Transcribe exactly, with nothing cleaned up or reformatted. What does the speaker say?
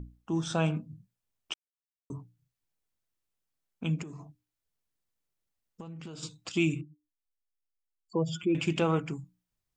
two sine into one plus three cos square theta by two